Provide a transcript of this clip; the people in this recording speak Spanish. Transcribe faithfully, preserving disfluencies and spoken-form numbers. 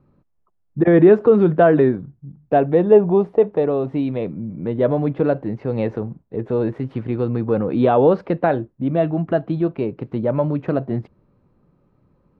Deberías consultarles. Tal vez les guste, pero sí, me, me llama mucho la atención eso. Eso, ese chifrijo es muy bueno. ¿Y a vos qué tal? Dime algún platillo que, que te llama mucho la atención.